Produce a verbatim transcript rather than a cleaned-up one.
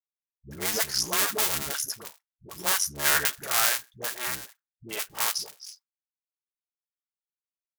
The music is lovable and mystical, with less narrative drive than in The Apostles.